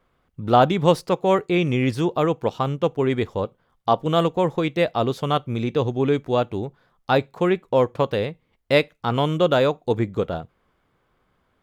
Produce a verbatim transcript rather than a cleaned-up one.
ব্লাডিভষ্টকৰ এই নিৰ্জু আৰু প্ৰশান্ত পৰিৱেশত আপোনালোকৰ সৈতে আলোচনাত মিলিত হ'বলৈ পোৱাটো আক্ষৰিক অৰ্থতে এক আনন্দদায়ক অভিজ্ঞতা।